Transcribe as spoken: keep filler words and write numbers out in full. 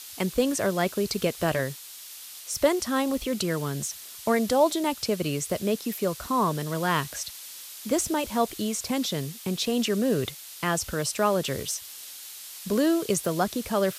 and things are likely to get better. Spend time with your dear ones, or indulge in activities that make you feel calm and relaxed. This might help ease tension and change your mood, as per astrologers. Blue is the lucky color.